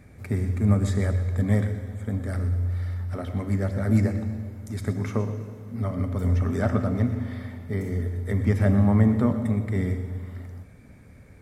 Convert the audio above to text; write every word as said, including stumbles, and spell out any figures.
que, que uno desea tener frente al, a las movidas de la vida. Y este curso, no, no podemos olvidarlo también, eh, empieza en un momento en que